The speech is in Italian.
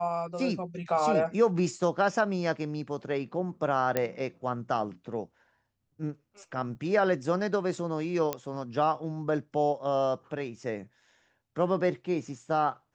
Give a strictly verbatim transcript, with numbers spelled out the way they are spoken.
dove Sì, sì, fabbricare. io ho visto casa mia che mi potrei comprare e quant'altro. Mm, Scampia, le zone dove sono io sono già un bel po' eh, prese, proprio perché si sta